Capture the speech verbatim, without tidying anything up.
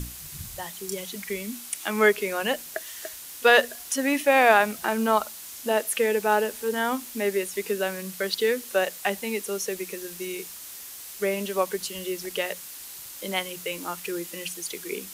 that is yet a dream. I'm working on it. But to be fair, I'm, I'm not that scared about it for now. Maybe it's because I'm in first year, but I think it's also because of the range of opportunities we get in anything after we finish this degree.